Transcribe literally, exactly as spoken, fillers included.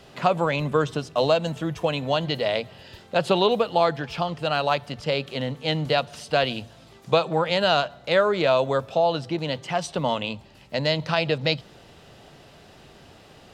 covering verses eleven through twenty-one today. That's a little bit larger chunk than I like to take in an in-depth study. But we're in an area where Paul is giving a testimony and then kind of making